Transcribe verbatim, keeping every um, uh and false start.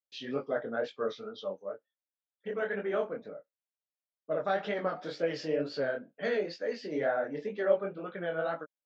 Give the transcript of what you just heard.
she looked like a nice person and so forth, people are going to be open to it. But if I came up to Stacy and said, hey, Stacy, uh, you think you're open to looking at an opportunity?